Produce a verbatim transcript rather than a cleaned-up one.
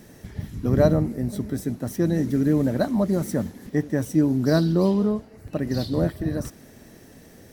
Lograron en sus presentaciones, yo creo, una gran motivación. Este ha sido un gran logro para que las nuevas generaciones